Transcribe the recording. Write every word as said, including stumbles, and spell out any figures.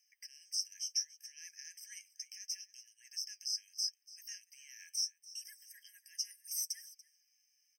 slash true crime ad-free to catch up on the latest episodes without the ads. Even when we're on a budget, we still